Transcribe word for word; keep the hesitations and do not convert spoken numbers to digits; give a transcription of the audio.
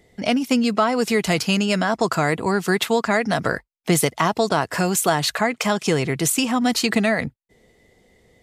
anything you buy with your titanium Apple Card or virtual card number. Visit apple.co slash card calculator to see how much you can earn.